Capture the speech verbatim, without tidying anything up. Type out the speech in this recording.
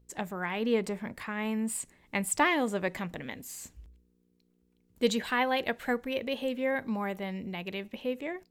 a variety of different kinds and styles of accompaniments. Did you highlight appropriate behavior more than negative behavior?